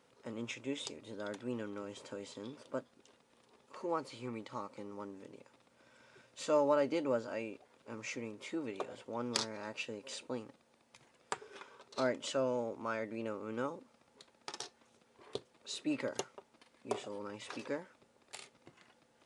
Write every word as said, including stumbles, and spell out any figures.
and introduce you to the Arduino noise toy synth, but who wants to hear me talk in one video? So what I did was I am shooting two videos, one where I actually explain it. Alright, so my Arduino Uno, speaker, use a little nice speaker,